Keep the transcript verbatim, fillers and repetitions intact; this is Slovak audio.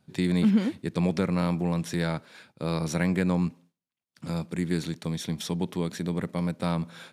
Mm-hmm. Je to moderná ambulancia uh, s rentgenom. Uh, priviezli to, myslím, v sobotu, ak si dobre pamätám.